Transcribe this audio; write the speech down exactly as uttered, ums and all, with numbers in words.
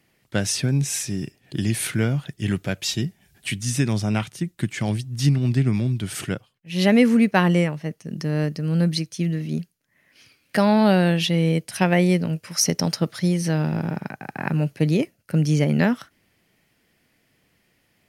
passionne, c'est les fleurs et le papier. Tu disais dans un article que tu as envie d'inonder le monde de fleurs. J'ai jamais voulu parler en fait de, de mon objectif de vie. Quand euh, j'ai travaillé donc pour cette entreprise euh, à Montpellier comme designer,